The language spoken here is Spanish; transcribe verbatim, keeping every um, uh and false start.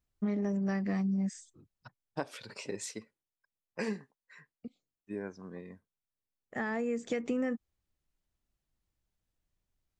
Me las lagañas. ¿Pero qué decía? Dios mío. Ay, es que a ti no